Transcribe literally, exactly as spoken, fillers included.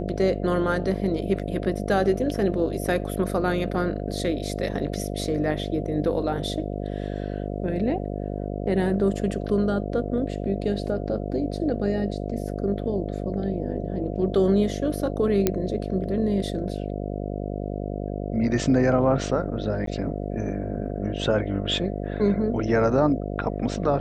Bir de normalde hani hep hepatit A dediğimiz hani bu ishal kusma falan yapan şey işte hani pis bir şeyler yediğinde olan şey. Böyle. Herhalde o çocukluğunda atlatmamış, büyük yaşta atlattığı için de bayağı ciddi sıkıntı oldu falan yani. Hani burada onu yaşıyorsak oraya gidince kim bilir ne yaşanır. Midesinde yara varsa özellikle e, ülser gibi bir şey, hı hı. o yaradan kapması daha